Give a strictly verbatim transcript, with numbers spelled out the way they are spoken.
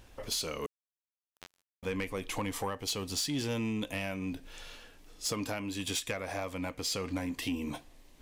episode. They make like twenty-four episodes a season, and sometimes you just gotta have an episode nineteen.